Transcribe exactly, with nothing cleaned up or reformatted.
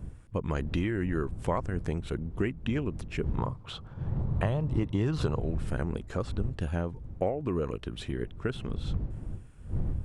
But my dear, your father thinks a great deal of the Chipmunks, and it is an old family custom to have all the relatives here at Christmas.